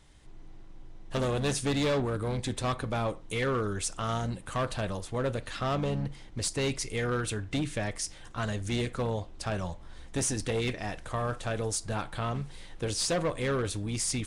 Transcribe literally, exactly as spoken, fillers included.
Hello, in this video we're going to talk about errors on car titles. What are the common mistakes, errors, or defects on a vehicle title? This is Dave at car titles dot com. There's several errors we see